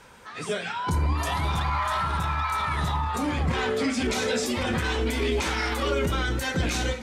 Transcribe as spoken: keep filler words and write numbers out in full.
It's like 우리가 두지 말자 시간 낭비니까 오늘 만나는 하루